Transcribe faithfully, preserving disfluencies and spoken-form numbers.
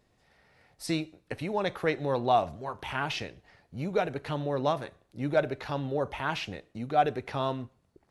See, if you want to create more love, more passion, you got to become more loving. You got to become more passionate. You got to become